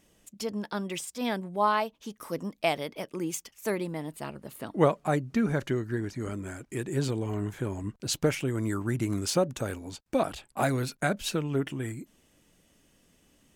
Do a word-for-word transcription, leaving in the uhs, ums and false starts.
didn't understand why he couldn't edit at least thirty minutes out of the film. Well, I do have to agree with you on that. It is a long film, especially when you're reading the subtitles. But I was absolutely